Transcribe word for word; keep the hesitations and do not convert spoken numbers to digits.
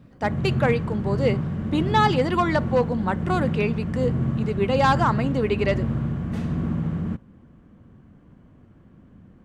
தட்டி கழிக்கும் போது பின்னால் எதிர்கொள்ளப் போகும் மற்றொரு கேள்விக்கு இது விடையாக அமைந்து விடுகிறது.